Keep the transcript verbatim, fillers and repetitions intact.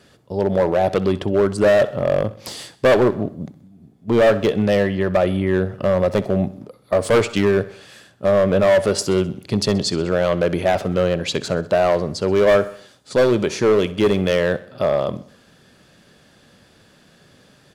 a little more rapidly towards that. Uh, but we're, we are getting there year by year. Um, I think when our first year um, in office, the contingency was around maybe half a million or six hundred thousand. So we are slowly but surely getting there. Um,